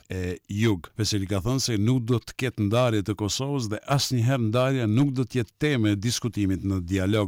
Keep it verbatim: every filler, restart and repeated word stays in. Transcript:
e Jug. Veseli ka thënë se nuk do të ketë ndarje të Kosovës dhe asnjëherë ndarja nuk do të jetë temë e diskutimit në dialog